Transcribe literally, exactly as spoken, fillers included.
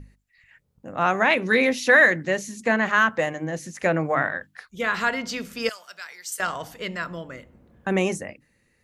All right, reassured this is going to happen and this is going to work. Yeah. How did you feel about yourself in that moment? Amazing.